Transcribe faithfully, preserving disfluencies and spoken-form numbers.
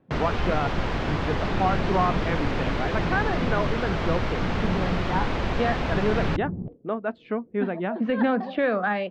Russia is just a heartthrob, everything, right? Like, kind of, you know, even joking. Yeah. Yeah. And he was like, yeah, no, that's true. He was like, yeah. He's like, no, it's true. I